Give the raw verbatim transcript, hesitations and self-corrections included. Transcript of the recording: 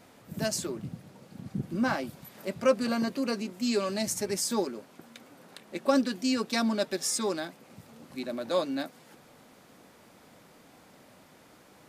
da soli, mai. È proprio la natura di Dio non essere solo. E quando Dio chiama una persona, qui la Madonna,